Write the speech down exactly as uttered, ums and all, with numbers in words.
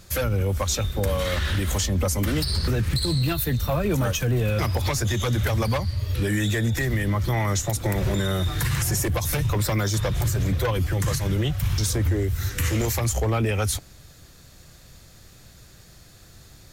Faire et repartir pour euh, décrocher une place en demi. Vous avez plutôt bien fait le travail au match aller. Euh... L'important c'était pas de perdre là-bas. Il y a eu égalité, mais maintenant je pense qu'on on est, c'est, c'est parfait. Comme ça on a juste à prendre cette victoire et puis on passe en demi. Je sais que, que nos fans seront là, les Reds sont